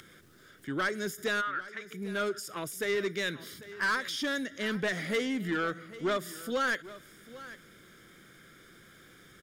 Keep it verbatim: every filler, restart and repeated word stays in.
If you're writing this down or taking notes, I'll say it again. Action and behavior reflect